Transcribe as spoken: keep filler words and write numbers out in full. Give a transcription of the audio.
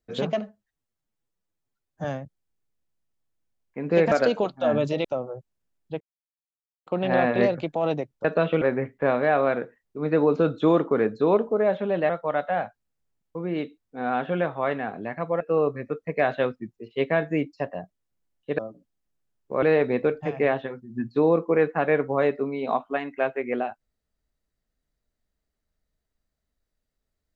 সেখানে হ্যাঁ কিন্তু এই কাজটাই করতে হবে, যে দেখতে হবে রেকর্ডিং রাখলে আর কি পরে দেখতে তো আসলে দেখতে হবে। আবার তুমি যে বলছো জোর করে জোর করে আসলে লেখা করাটা খুবই আহ, আসলে হয় না। লেখাপড়া তো ভেতর থেকে আসা উচিত, যে শেখার যে ইচ্ছাটা সেটা বলে ভেতর হ্যাঁ থেকে আসা উচিত। যে জোর করে স্যারের ভয়ে তুমি অফলাইন ক্লাসে গেলা,